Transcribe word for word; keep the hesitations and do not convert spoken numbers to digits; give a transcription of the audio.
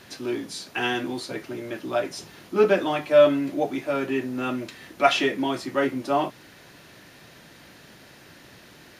interludes and also clean middle eights. A little bit like um, what we heard in um, Blashit Mighty Raven Dark.